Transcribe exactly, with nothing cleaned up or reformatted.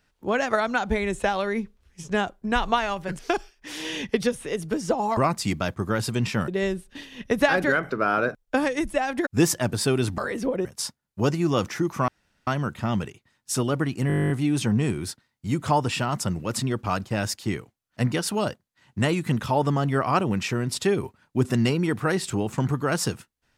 whatever. I'm not paying his salary. It's not not my offense. It just, it's bizarre. Brought to you by Progressive Insurance. It is. It's after. I dreamt about it. Uh, it's after. This episode is, is what it's. Whether you love true crime or comedy, celebrity interviews or news, you call the shots on what's in your podcast queue. And guess what? Now you can call them on your auto insurance too with the Name Your Price tool from Progressive.